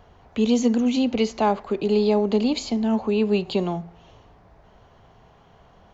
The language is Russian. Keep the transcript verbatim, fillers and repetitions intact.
перезагрузи приставку или я удали все нахуй и выкину